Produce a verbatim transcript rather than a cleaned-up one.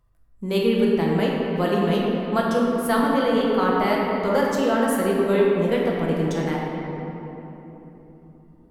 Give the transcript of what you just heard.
நெகிழ்வுத்தன்மை, வலிமை மற்றும் சமநிலையை காட்ட தொடர்ச்சியான சரிவுகள் நிகழ்த்தப்படுகின்றன.